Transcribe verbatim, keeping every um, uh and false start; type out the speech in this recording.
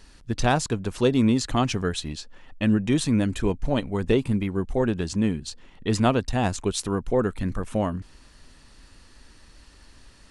The task of deflating these controversies and reducing them to a point where they can be reported as news is not a task which the reporter can perform.